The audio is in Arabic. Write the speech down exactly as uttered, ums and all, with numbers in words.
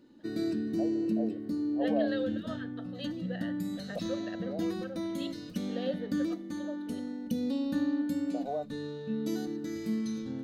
لكن لو اللي هو التقليدي بقى هتروح تقابله كل مره دي لازم تبقى